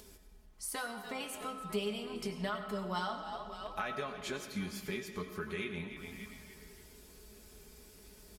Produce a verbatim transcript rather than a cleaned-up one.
So Facebook dating did not go well? I don't just use Facebook for dating.